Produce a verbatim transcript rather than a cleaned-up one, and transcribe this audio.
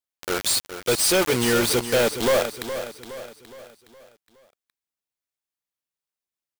but seven years of bad luck.